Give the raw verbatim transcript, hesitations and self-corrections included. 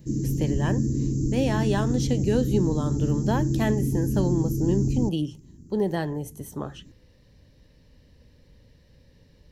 gösterilen veya yanlışa göz yumulan durumda kendisini savunması mümkün değil. Bu nedenle istismar.